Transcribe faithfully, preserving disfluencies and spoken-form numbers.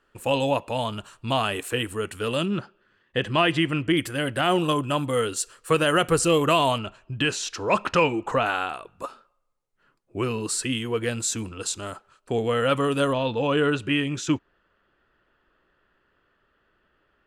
follow up on My Favorite Villain. It might even beat their download numbers for their episode on Destructo Crab. We'll see you again soon, listener, for wherever there are lawyers being sued.